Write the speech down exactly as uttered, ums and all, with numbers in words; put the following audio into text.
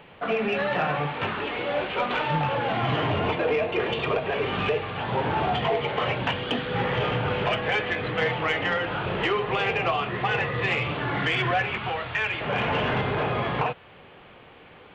Tuttavia io registro la classe. Attention, Space Rangers. You've landed on Planet Z. Be ready for anything.